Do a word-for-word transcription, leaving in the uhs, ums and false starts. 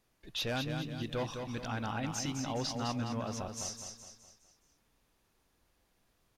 Czerny jedoch mit einer einzigen Ausnahme nur Ersatz.